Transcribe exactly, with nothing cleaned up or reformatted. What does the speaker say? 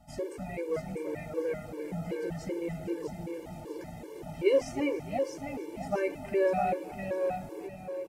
Yes, thing, yes, thing. It's like, uh, uh,